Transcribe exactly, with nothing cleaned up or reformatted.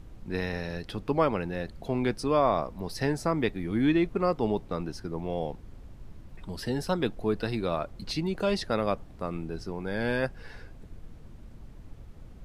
でちょっと前までね、今月はもうせんさんびゃく余裕でいくなと思ったんですけども、もうせんさんびゃく超えた日がいち、にかいしかなかったんですよね。